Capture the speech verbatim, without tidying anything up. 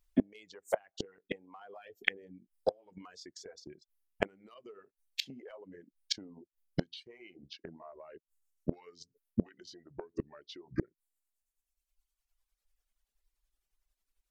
major factor in my life and in all of my successes. And another key element to the change in my life was witnessing the birth of my children.